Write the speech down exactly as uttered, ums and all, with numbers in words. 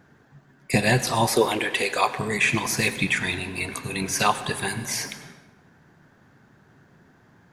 Cadets also undertake operational safety training, including self-defense.